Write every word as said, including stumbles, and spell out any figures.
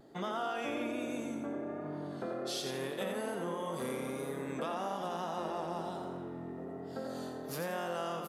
מים שאלוהים ברא ועליו